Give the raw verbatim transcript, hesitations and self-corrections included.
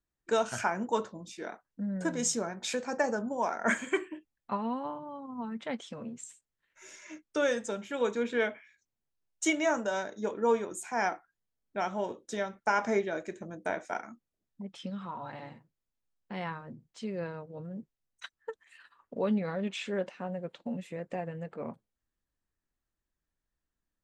个韩国同学，嗯，特别喜欢吃他带的木耳。哦，这挺有意思。对，总之我就是尽量的有肉有菜，然后这样搭配着给他们带饭。还挺好哎。哎呀，这个我们我女儿就吃了她那个同学带的那个